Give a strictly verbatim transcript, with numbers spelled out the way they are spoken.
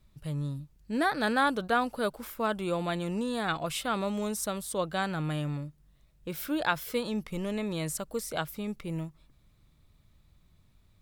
panyin. Na Nana Addo Dankwa Akufo-Addo yɛ ɔmanyɔni a ɔhwɛ amamu nsɛm so wɔ Ghana man mu. Efiri afe mpenu ne mmiɛnsa kosi afe mpenu